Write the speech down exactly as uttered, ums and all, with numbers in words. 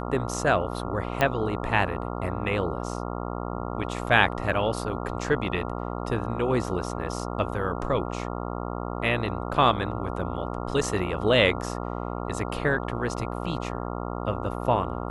themselves were heavily padded and nailless, which fact had also contributed to the noiselessness of their approach, and in common with the multiplicity of legs, is a characteristic feature of the fauna.